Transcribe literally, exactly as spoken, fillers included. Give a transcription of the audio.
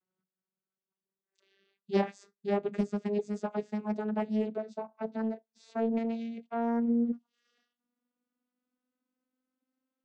Yes, yeah, because the thing is, is everything I've done about you, but I've done it so many, um,